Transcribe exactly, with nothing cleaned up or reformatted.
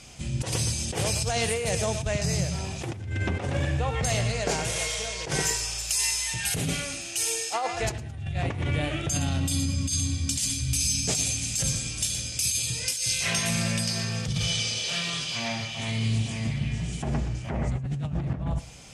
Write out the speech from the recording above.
Don't play it here, don't play it here. Don't play it here, now. Okay, okay, you did. Uh,